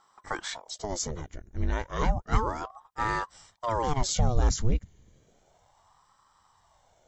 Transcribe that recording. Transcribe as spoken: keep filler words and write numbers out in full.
Still Doctor. I mean, I, I, I, I, I ran a show last week.